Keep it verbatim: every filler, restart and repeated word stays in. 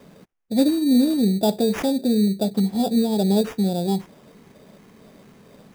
What do you mean, that there's something that can help me out emotionally or less?